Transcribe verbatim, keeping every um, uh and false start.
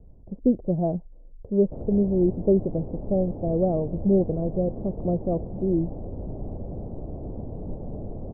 To speak to her, to risk the misery to both of us of saying farewell, was more than I dared trust myself to do.